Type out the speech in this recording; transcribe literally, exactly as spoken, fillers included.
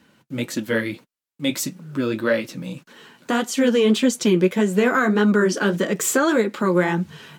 makes it very, makes it really gray to me. That's really interesting because there are members of the Accelerate program